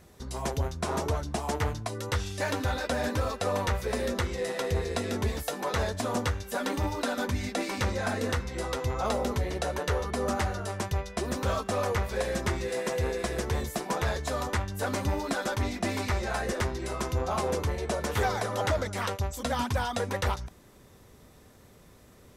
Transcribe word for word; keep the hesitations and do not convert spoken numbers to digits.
I want, I want, I want. Can I let no come fail me? Miss Molecho, tell me who na baby I am yo. I won't read that no do I. No come fail me. Miss Molecho, tell me who na baby I am yo. I won't read that no do I. So that I'm in the car.